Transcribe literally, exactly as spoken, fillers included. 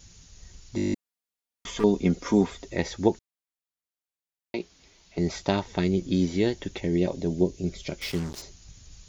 This also improved as work and staff find it easier to carry out the work instructions.